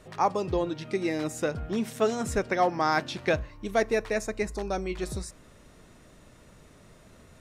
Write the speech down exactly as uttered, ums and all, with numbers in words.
abandono de criança, infância traumática, e vai ter até essa questão da mídia social.